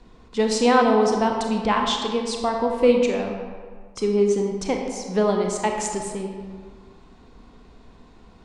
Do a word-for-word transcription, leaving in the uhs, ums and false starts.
Josiana was about to be dashed against Barkilphedro, to his intense villainous ecstasy.